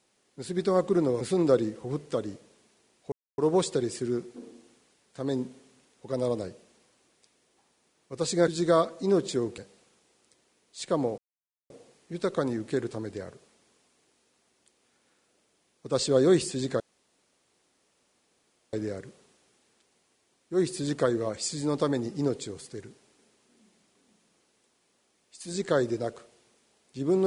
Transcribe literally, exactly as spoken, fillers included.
盗人が来るのは盗んだりほふったり滅ぼしたりするために他ならない。私が羊が命を受け、しかも豊かに受けるためである。私は良い羊飼いである。良い羊飼いは羊のために命を捨てる。羊飼いでなく自分の